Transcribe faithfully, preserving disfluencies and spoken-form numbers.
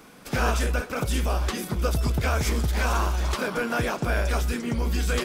Jest jednak prawdziwa i zgubna w skutkach rzutka. Plebel na japę, każdy mi mówi, że